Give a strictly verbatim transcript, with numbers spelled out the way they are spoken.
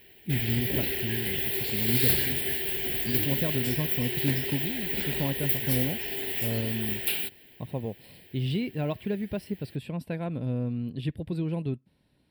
Ou bien parce que c'est négatif. Des commentaires de, de gens qui ont écouté jusqu'au bout, qui se sont arrêtés à un certain moment. Euh, enfin bon. Et j'ai, alors tu l'as vu passer parce que sur Instagram, euh, j'ai proposé aux gens de